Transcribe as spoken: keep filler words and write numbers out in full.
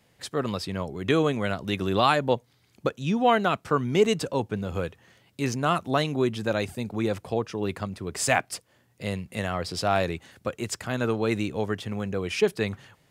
expert unless you know what we're doing. We're not legally liable. But you are not permitted to open the hood is not language that I think we have culturally come to accept in, in our society. But it's kind of the way the Overton window is shifting.